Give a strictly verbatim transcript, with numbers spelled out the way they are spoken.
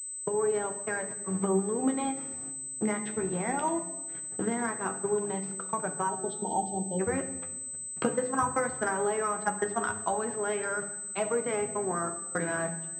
L'Oreal Paris Voluminous Naturel. Then I got Voluminous Carbon Black, which is my all-time favorite. Put this one on first, then I layer on top. This one I always layer every day for work, pretty much.